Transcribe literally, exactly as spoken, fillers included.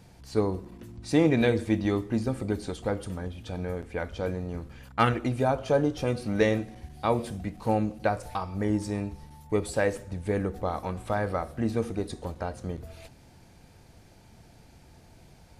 So see you in the next video. Please don't forget to subscribe to my YouTube channel if you're actually new, and if you're actually trying to learn how to become that amazing website developer on Fiverr, please don't forget to contact me.